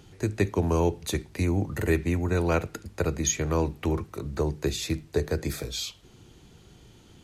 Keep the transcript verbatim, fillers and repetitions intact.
Té com a objectiu reviure l'art tradicional turc del teixit de catifes.